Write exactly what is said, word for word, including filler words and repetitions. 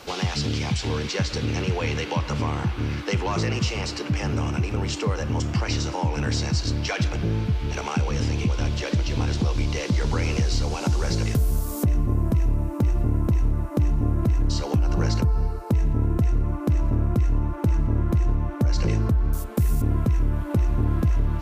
One acid capsule or ingested in any way, they bought the farm. They've lost any chance to depend on and even restore that most precious of all inner senses, judgment. And in my way of thinking, without judgment, you might as well be dead. Your brain is, so why not the rest of you? So why not the rest of you? Rest of you.